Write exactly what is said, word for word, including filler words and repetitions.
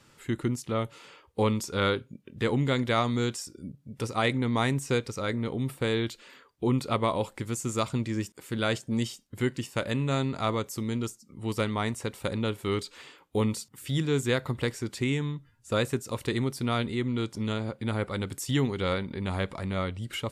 für Künstler. Und äh, der Umgang damit, das eigene Mindset, das eigene Umfeld und aber auch gewisse Sachen, die sich vielleicht nicht wirklich verändern, aber zumindest, wo sein Mindset verändert wird. Und viele sehr komplexe Themen, sei es jetzt auf der emotionalen Ebene innerhalb einer Beziehung oder innerhalb einer Liebschaft